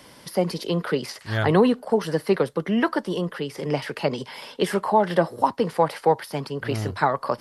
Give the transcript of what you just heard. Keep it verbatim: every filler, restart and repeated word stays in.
percentage increase. Yeah. I know you quoted the figures, but look at the increase in Letterkenny. It recorded a whopping forty-four percent increase mm. in power cuts.